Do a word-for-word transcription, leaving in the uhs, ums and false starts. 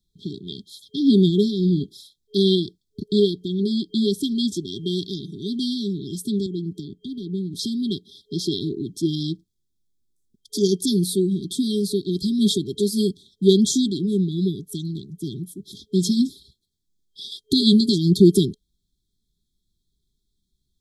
嘿呢，啊，因为咧吼，诶。伊会帮你，伊会送你一个礼盒，迄礼盒会送到恁兜，啊，内面有啥物咧？就是有一个一个证书哈，确认说哦，他们选的就是园区里面某某蟑螂这样子，而且对于那个人推荐。